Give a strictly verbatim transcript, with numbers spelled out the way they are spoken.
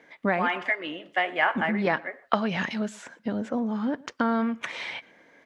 Right. Wine for me, but yeah, I Yeah. remember. Oh, yeah, it was it was a lot. Um,